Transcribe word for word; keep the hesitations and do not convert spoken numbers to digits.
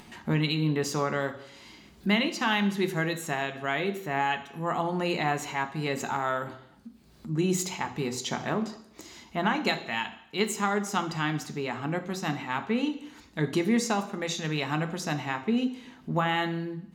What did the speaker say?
or an eating disorder. Many times we've heard it said, right, that we're only as happy as our least happiest child. And I get that. It's hard sometimes to be one hundred percent happy or give yourself permission to be one hundred percent happy when